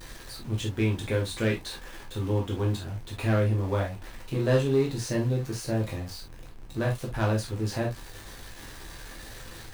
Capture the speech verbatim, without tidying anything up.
which had been to go straight to Lord de Winter, to carry him away, he leisurely descended the staircase, left the palace with his head